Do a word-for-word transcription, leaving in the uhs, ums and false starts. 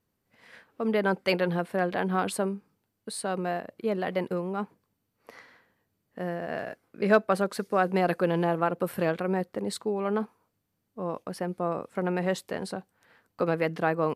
Om det är någonting den här föräldern har som, som uh, gäller den unga. Uh, vi hoppas också på att mera kunna närvara på föräldramöten i skolorna. Och, och sen på, från och med hösten så kommer vi att dra igång